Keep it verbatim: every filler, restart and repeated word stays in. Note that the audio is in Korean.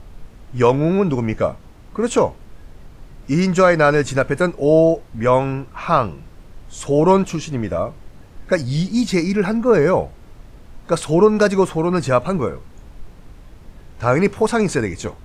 영웅은 누굽니까? 그렇죠. 인좌의 난을 진압했던 오명항, 소론 출신입니다. 그러니까 이의제의를 한 거예요. 그러니까 소론 가지고 소론을 제압한 거예요. 당연히 포상이 있어야 되겠죠.